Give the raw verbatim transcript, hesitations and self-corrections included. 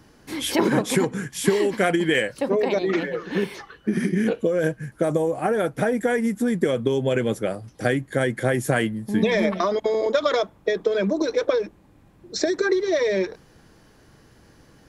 消化リレー。消化リレー。これあのあれは大会についてはどう思われますか。大会開催について。ね、あのだからえっとね僕やっぱり聖火リレー